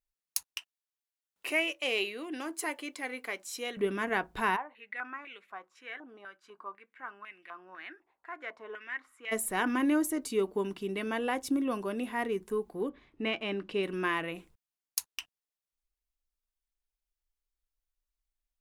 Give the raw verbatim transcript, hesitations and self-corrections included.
K A U nochaki tarik achiel dwe mar apar higa mar eluf achiel mia ochiko gi prang'wen gang'wen ka jatelo mar siasa mane osetiyo kuom kinde malach miluongo ni Harry Thuku ne en ker mare.